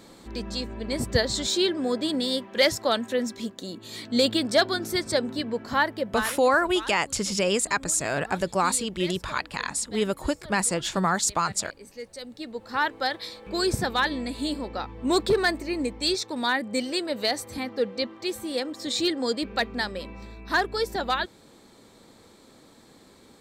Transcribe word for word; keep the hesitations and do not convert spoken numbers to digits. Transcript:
Chief minister Sushil Modi ने एक press conference भी की, लेकिन जब उनसे चमकी बुखार के बारे में Before we get to today's episode of the Glossy Beauty Podcast, we have a quick message from our sponsor. इसलिए चमकी बुखार पर कोई सवाल नहीं होगा। मुख्यमंत्री नीतीश कुमार दिल्ली में व्यस्त हैं तो डिप्टी सीएम सुशील मोदी पटना में। हर कोई सवाल